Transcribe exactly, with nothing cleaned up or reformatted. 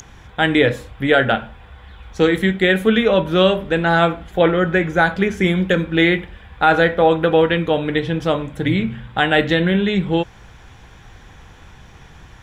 and yes, we are done. So if you carefully observe, then I have followed the exactly same template as I talked about in combination sum three, and I genuinely hope